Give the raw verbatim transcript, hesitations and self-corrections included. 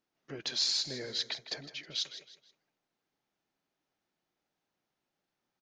Brutus sneers contemptuously.